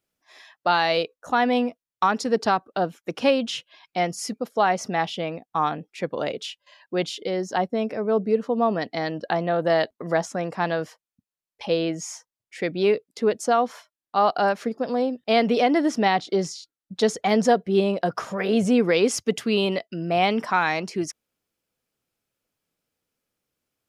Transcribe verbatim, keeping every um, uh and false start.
by climbing onto the top of the cage and Superfly smashing on Triple H, which is, I think, a real beautiful moment. And I know that wrestling kind of pays tribute to itself uh, uh, frequently. And the end of this match is just ends up being a crazy race between Mankind, who's